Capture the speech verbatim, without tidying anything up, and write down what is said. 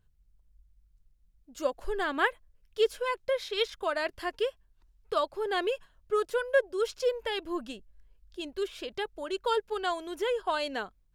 যখন আমার কিছু একটা শেষ করার থাকে তখন আমি প্রচণ্ড দুশ্চিন্তায় ভুগি কিন্তু সেটা পরিকল্পনা অনুযায়ী হয় না।